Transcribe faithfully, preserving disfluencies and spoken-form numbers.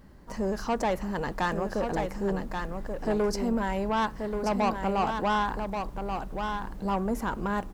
เธอเข้าใจสถานการณ์ว่าเกิดอะไรขึ้นเธอรู้ใช่ไหมว่าเราบอกตลอดว่าเราบอกตลอดว่าเราไม่สามารถ